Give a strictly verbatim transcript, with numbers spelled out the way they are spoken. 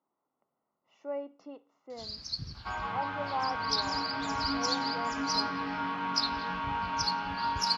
Shui Tizin, Angela